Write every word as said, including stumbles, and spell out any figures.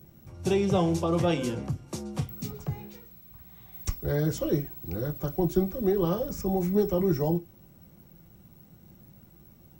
três a um para o Bahia. É isso aí, né? Tá acontecendo também lá, são movimentados os jogos.